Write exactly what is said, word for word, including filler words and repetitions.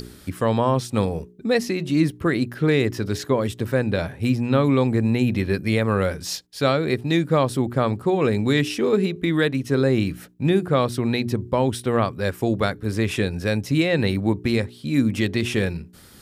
from Arsenal. The message is pretty clear to the Scottish defender. He's no longer needed at the Emirates. So if Newcastle come calling, we're sure he'd be ready to leave. Newcastle need to bolster up their fullback positions, and Tierney would be a huge addition.